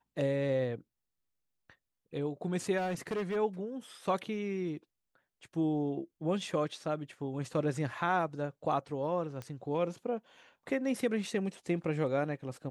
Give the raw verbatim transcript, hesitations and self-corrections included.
É, eu comecei a escrever alguns, só que, tipo, one shot, sabe? Tipo, uma historiazinha rápida, quatro horas a cinco horas, pra... porque nem sempre a gente tem muito tempo pra jogar, né? Aquelas